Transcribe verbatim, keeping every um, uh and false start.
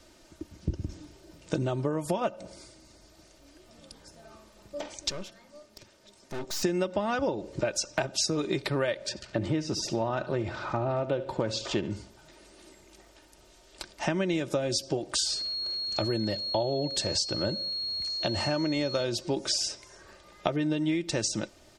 The number of what? Josh? Books in the Bible. That's absolutely correct. And here's a slightly harder question. How many of those books are in the Old Testament, and how many of those books are in the New Testament?